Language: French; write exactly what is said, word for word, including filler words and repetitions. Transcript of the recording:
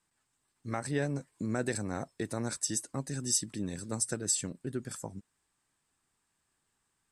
Marian Maderna est un artiste interdisciplinaire d'installation et de performance.